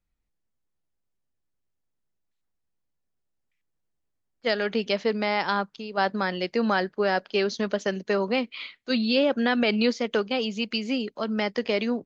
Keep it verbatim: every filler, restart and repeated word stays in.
चलो ठीक है, फिर मैं आपकी बात मान लेती हूँ, मालपुए आपके उसमें पसंद पे हो गए। तो ये अपना मेन्यू सेट हो गया, इजी पीजी। और मैं तो कह रही हूँ